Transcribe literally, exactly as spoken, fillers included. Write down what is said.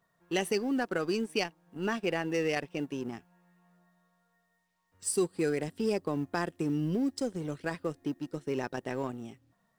la segunda provincia más grande de Argentina. Su geografía comparte muchos de los rasgos típicos de la Patagonia.